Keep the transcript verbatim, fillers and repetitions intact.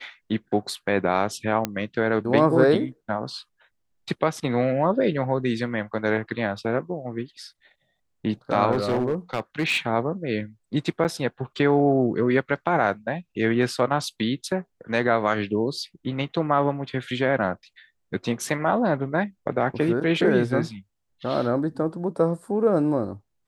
e poucos pedaços. Realmente eu era De bem uma gordinho vez. e tal. Tipo assim, uma vez de um rodízio mesmo, quando eu era criança, era bom, viu? E tal, eu Caramba. caprichava mesmo. E tipo assim, é porque eu, eu ia preparado, né? Eu ia só nas pizzas, negava as doces e nem tomava muito refrigerante. Eu tinha que ser malandro, né? Pra dar Com aquele prejuízo, certeza. assim. Caramba, então tu botava furando, mano.